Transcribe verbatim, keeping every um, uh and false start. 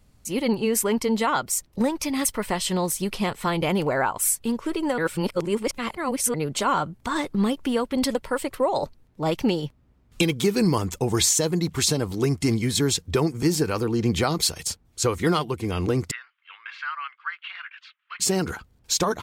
You didn't use LinkedIn Jobs. LinkedIn has professionals you can't find anywhere else, including those who new job, but might be open to the perfect role, like me. In a given month, over seventy percent of LinkedIn users don't visit other leading job sites. So if you're not looking on LinkedIn, you'll miss out on great candidates like Sandra. Start